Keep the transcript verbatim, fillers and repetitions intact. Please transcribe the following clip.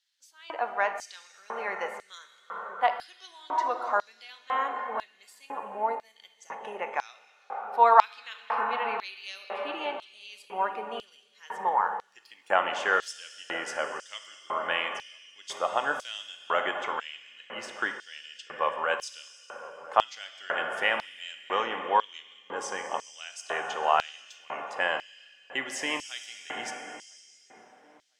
site of Redstone earlier this month that could belong to a Carbondale man who went missing more than a decade ago. For Rocky Mountain Community Radio, K D N K's Morgan Neely has more. Pitkin County Sheriff's deputies have recovered the remains, which the hunter found in rugged terrain in the East Creek drainage above Redstone. Contractor and family man William Worley went missing on the last day of July in twenty ten. He was seen hiking the east